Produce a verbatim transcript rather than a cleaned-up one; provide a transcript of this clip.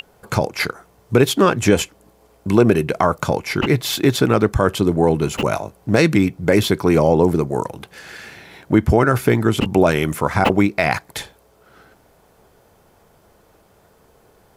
culture. But it's not just limited to our culture. It's it's in other parts of the world as well, maybe basically all over the world. We point our fingers of blame for how we act.